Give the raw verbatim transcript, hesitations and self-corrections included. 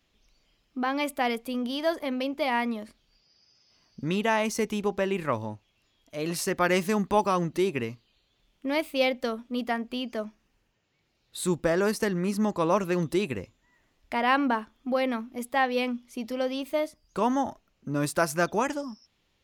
Van a estar extinguidos en veinte años. Mira a ese tipo pelirrojo. Él se parece un poco a un tigre. No es cierto, ni tantito. Su pelo es del mismo color de un tigre. Caramba, bueno, está bien, si tú lo dices. ¿Cómo? ¿No estás de acuerdo?